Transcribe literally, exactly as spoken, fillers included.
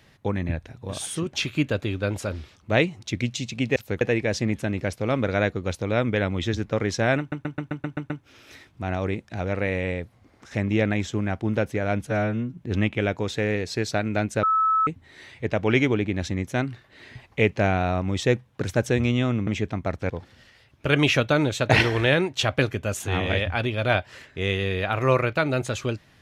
onenetakoa. Zu txikitatik dantzan. Bai, txikitsi txikita, feketarik hasi nintzen ikastolan, Bergarako ikastolan, bera Moises etorri zan, baina hori, aberre jendia naizun apuntatzia dantzan, ez nekelako ze, ze zan dantza, eta poliki-polikin hasi nintzen, eta Moisek prestatzen ginen premixotan parteko. Premixotan, esaten dugunean, txapelketaz ah, bai. e, ari gara, e, arlo horretan dantza suelt.